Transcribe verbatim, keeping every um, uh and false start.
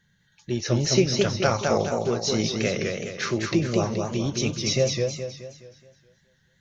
李从庆长大后过继给楚定王李景迁。